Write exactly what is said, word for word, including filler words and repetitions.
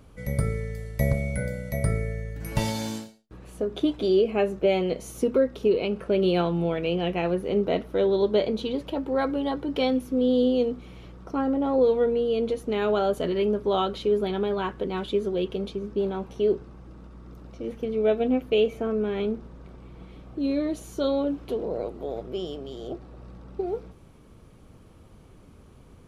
So Kiki has been super cute and clingy all morning. Like, I was in bed for a little bit and she just kept rubbing up against me and climbing all over me, and just now while I was editing the vlog she was laying on my lap, but now she's awake and she's being all cute. She just keeps rubbing her face on mine. You're so adorable, baby. Hmm?